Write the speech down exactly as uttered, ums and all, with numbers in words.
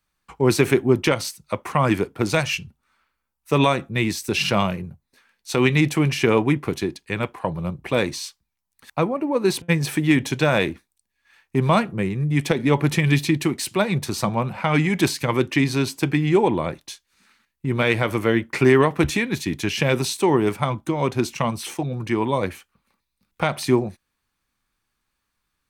or as if it were just a private possession. The light needs to shine, so we need to ensure we put it in a prominent place. I wonder what this means for you today. It might mean you take the opportunity to explain to someone how you discovered Jesus to be your light. You may have a very clear opportunity to share the story of how God has transformed your life. Perhaps you'll